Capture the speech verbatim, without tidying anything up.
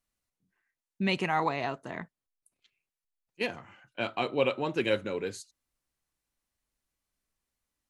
making our way out there. Yeah. Uh, I, what one thing I've noticed